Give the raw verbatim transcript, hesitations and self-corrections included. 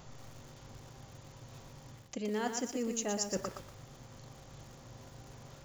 тринадцатый участок.